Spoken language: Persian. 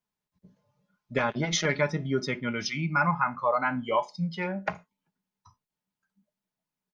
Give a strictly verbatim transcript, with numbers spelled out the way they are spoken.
در یک شرکت بیوتکنولوژی من و همکارانم یافتیم که